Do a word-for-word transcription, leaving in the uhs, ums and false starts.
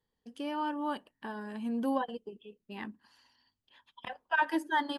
के और वो अ, हिंदू वाली देख रखी है। है वो पाकिस्तानी